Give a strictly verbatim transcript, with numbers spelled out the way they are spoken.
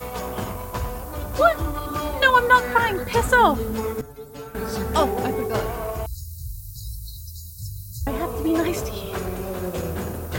What? No, I'm not crying. Piss off. Oh, I forgot. I have to be nice to you.